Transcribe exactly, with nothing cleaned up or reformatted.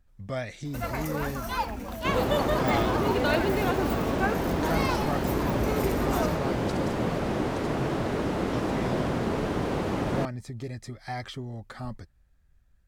but he did. Wanted to get into actual competition.